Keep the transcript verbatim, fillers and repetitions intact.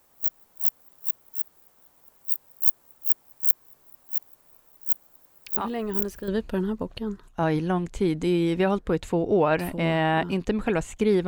Ja. Hur länge har ni skrivit på den här boken? Ja, i lång tid. I, vi har hållit på i två år. Två, eh, ja. Inte med själva skrivandet.